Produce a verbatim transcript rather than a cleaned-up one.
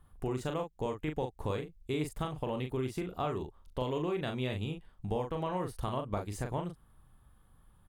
পৰিচালক কৰ্তৃপক্ষই এই স্থান সলনি কৰিছিল আৰু তললৈ নামি আহি বৰ্তমানৰ স্থানত বাগিচাখন